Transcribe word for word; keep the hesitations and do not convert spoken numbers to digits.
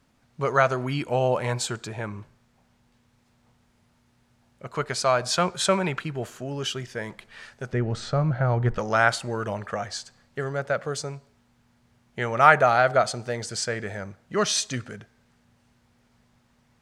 but rather we all answer to him. A quick aside, so, so many people foolishly think that they will somehow get the last word on Christ. You ever met that person? You know, when I die, I've got some things to say to him. You're stupid.